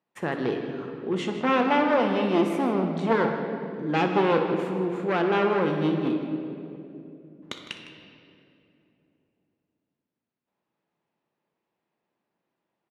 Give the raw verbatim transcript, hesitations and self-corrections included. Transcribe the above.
ìsàlẹ̀. Òṣùpá aláwọ̀ ìyeyè sì ń jíọ̀ lábẹ́ òfurufú aláwọ̀ ìyeyè.